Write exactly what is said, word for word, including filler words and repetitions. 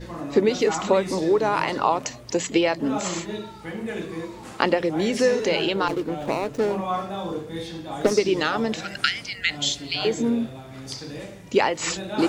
Für mich ist Volkenroda ein Ort des Werdens. An der Remise der ehemaligen Pforte können wir die Namen von all den Menschen lesen, die als